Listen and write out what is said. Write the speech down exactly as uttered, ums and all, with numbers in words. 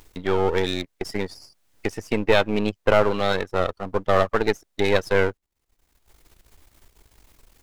yo el que se, que se siente a administrar una de esas transportadoras para que llegue a ser